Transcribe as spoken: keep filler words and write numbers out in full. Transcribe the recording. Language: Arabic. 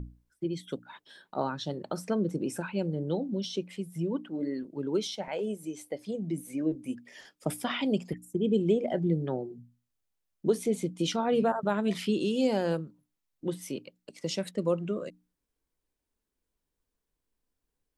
اغسلي الصبح، آه، عشان أصلًا بتبقي صاحية من النوم وشِّك فيه زيوت وال والوش عايز يستفيد بالزيوت دي، فالصح إنِّك تغسليه بالليل قبل النوم. بُصّي يا ستي، شعري بقى باعمل فيه إيه، بُصّي اكتشفت برضه